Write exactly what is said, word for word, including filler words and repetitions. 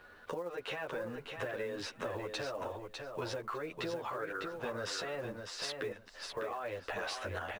For the cabin, that is, the hotel, was a great deal harder than the sand spit where I had passed the night.